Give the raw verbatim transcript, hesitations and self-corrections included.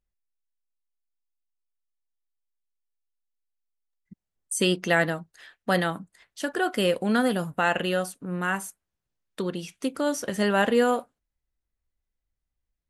Sí, claro. Bueno, yo creo que uno de los barrios más turísticos es el barrio